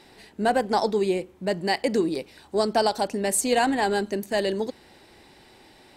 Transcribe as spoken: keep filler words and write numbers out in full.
ما بدنا أضوية، بدنا أدوية. وانطلقت المسيرة من أمام تمثال المغ